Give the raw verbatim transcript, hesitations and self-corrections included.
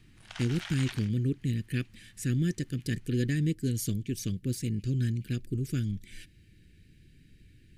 แต่ว่าไตของมนุษย์เนี่ยนะครับสามารถจะกำจัดเกลือได้ไม่เกิน สองจุดสองเปอร์เซ็นต์ เท่านั้นครับคุณผู้ฟัง